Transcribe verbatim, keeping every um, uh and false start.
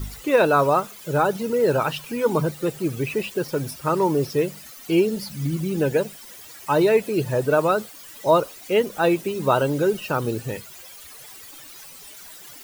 इसके अलावा राज्य में राष्ट्रीय महत्व की विशिष्ट संस्थानों में से एम्स बीबी नगर, आईआईटी हैदराबाद और एनआईटी वारंगल शामिल हैं।